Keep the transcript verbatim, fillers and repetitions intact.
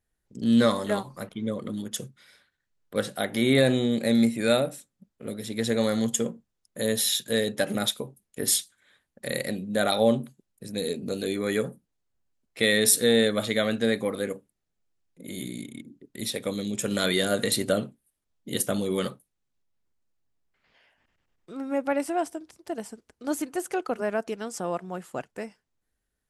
No, no, No. aquí no, no mucho. Pues aquí en, en mi ciudad, lo que sí que se come mucho es eh, ternasco, que es eh, en- de Aragón, es de donde vivo yo, que es eh, básicamente de cordero y, y se come mucho en Navidades y tal, y está muy bueno. Me parece bastante interesante. ¿No sientes que el cordero tiene un sabor muy fuerte?